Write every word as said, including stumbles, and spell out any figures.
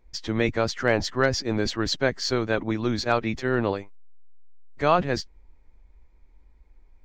to make us transgress in this respect so that we lose out eternally. God has